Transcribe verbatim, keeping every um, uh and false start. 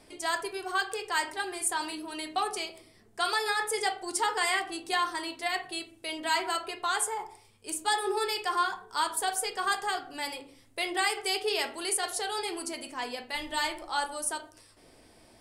जाति विभाग के कार्यक्रम में शामिल होने पहुंचे कमलनाथ से जब पूछा गया कि क्या हनी ट्रैप की पेन ड्राइव आपके पास है, इस पर उन्होंने कहा, आप सबसे कहा था मैंने पेन ड्राइव देखी है, पुलिस अफसरों ने मुझे दिखाई है पेन ड्राइव और वो सब